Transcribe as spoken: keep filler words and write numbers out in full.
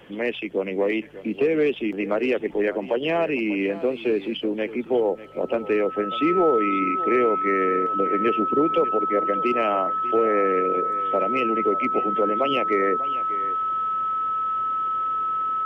Messi con Higuaín y Tevez y Di María que podía acompañar, y entonces hizo un equipo bastante ofensivo y creo que le rindió su fruto, porque Argentina fue para mí el único equipo junto a Alemania que